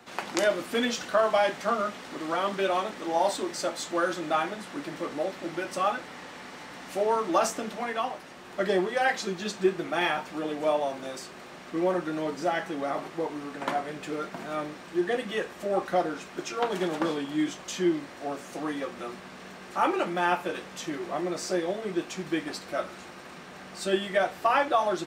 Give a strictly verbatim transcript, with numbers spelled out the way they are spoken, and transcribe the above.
We have a finished carbide turner with a round bit on it that will also accept squares and diamonds. We can put multiple bits on it for less than twenty dollars. Okay, we actually just did the math really well on this. We wanted to know exactly what we were going to have into it. Um, you're going to get four cutters, but you're only going to really use two or three of them. I'm going to math it at two. I'm going to say only the two biggest cutters. So you got five dollars a